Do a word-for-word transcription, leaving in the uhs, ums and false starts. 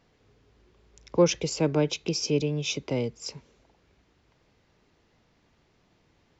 кошки собачки серия не считается